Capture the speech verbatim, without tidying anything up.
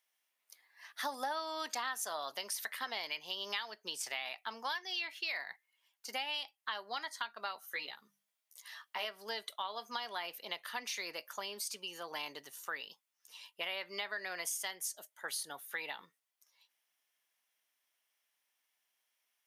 Hello, Dazzle. Thanks for coming and hanging out with me today. I'm glad that you're here. Today, I want to talk about freedom. I have lived all of my life in a country that claims to be the land of the free, yet I have never known a sense of personal freedom.